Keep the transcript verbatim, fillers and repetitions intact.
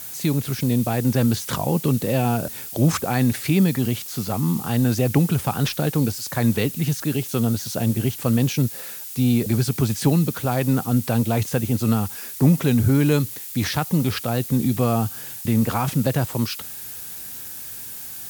Beziehung zwischen den beiden sehr misstraut und er ruft ein Femegericht zusammen, eine sehr dunkle Veranstaltung. Das ist kein weltliches Gericht, sondern es ist ein Gericht von Menschen, die gewisse Positionen bekleiden und dann gleichzeitig in so einer dunklen Höhle wie Schattengestalten über den Grafen Wetter vom St-